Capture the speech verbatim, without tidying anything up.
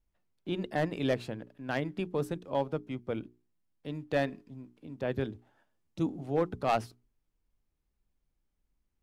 In an election, ninety percent of the people inten- entitled to vote cast